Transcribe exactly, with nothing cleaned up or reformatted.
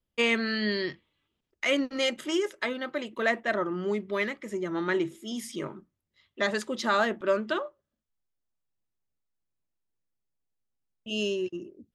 Em, en Netflix hay una película de terror muy buena que se llama Maleficio. ¿La has escuchado de pronto? Y